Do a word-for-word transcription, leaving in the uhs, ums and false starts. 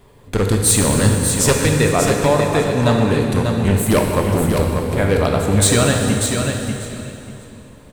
protezione si appendeva alle porte un amuleto, un fiocco appunto, che aveva la funzione di